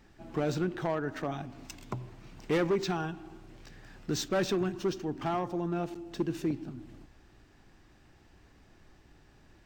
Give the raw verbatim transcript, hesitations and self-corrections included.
President Carter tried. Every time, the special interests were powerful enough to defeat them.